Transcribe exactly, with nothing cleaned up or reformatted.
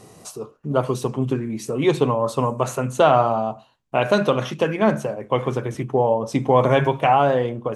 da questo punto di vista. Io sono, sono abbastanza... eh, tanto la cittadinanza è qualcosa che si può, si può revocare in qualsiasi